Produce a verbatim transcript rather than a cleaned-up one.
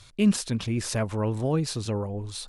Instantly several voices arose.